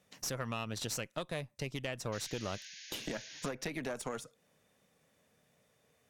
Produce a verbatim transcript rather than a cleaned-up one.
So her mom is just like, okay, take your dad's horse. Good luck. Yeah. It's like, take your dad's horse.